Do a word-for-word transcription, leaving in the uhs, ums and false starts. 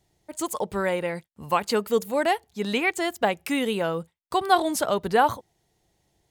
tot operator. Wat je ook wilt worden, je leert het bij Curio. Kom naar onze open dag